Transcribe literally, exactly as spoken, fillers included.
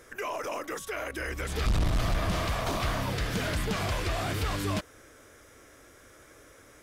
Not understanding this world, this world I felt so